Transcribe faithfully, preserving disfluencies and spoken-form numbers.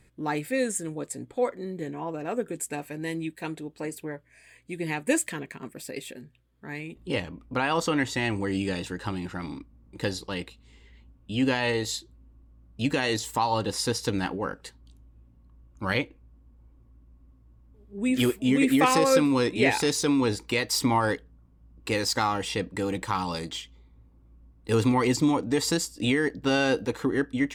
life is and what's important and all that other good stuff. And then you come to a place where you can have this kind of conversation, right? Yeah, but I also understand where you guys were coming from, because like you guys, you guys followed a system that worked, right? We you, your, we your followed, system was yeah. your system was get smart, get a scholarship, go to college. It was more. It's more. This is your the the career. Your